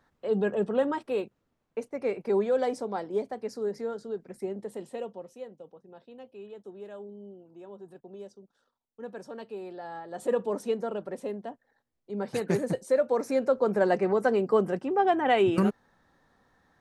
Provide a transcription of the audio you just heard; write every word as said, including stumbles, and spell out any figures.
El, el problema es que este que, que huyó la hizo mal y esta que su deseo su presidente es el cero por ciento. Pues imagina que ella tuviera un, digamos, entre comillas, un, una persona que la, la cero por ciento representa. Imagínate, ese cero por ciento contra la que votan en contra. ¿Quién va a ganar ahí, no?